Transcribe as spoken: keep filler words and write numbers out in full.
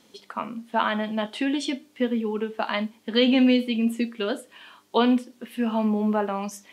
kommen. Für eine natürliche Periode, für einen regelmäßigen Zyklus und für Hormonbalance.